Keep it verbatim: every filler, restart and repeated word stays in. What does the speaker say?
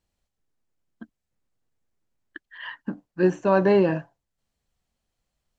في السعودية.